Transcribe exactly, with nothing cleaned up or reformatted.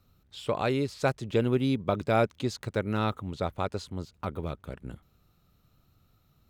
سۄ آیہِ ستھَ جنوری بغداد کِس خطرناک مضافاتس منٛز اغوا کرنہٕ۔